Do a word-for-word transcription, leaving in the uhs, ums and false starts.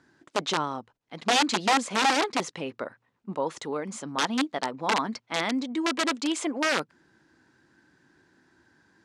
the job and want to use him and his paper, both to earn some money that I want and do a bit of decent work.